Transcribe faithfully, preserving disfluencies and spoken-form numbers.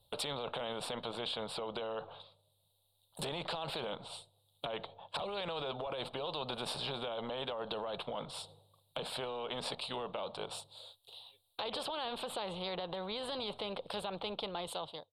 the teams are kind of in the same position, so they're they need confidence. Like, how do I know that what I've built or the decisions that I made are the right ones? I feel insecure about this. I just want to emphasize here that the reason you think, because I'm thinking myself here,